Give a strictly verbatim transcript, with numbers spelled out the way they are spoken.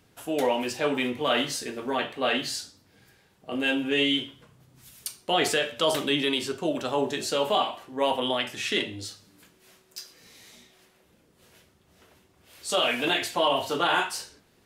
Forearm is held in place, in the right place, and then the bicep doesn't need any support to hold itself up, rather like the shins. So the next part after that